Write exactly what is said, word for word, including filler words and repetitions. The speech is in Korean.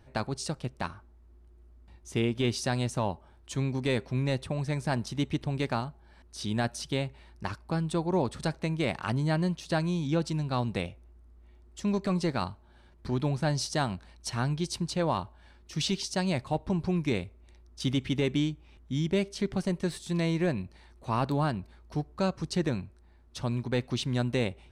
다고 지적했다. 세계 시장에서 중국의 국내 총생산 지디피 통계가 지나치게 낙관적으로 조작된 게 아니냐는 주장이 이어지는 가운데 중국 경제가 부동산 시장 장기 침체와 주식 시장의 거품 붕괴, 지디피 대비 이백칠 퍼센트 수준에 이른 과도한 국가 부채 등 천구백구십 년대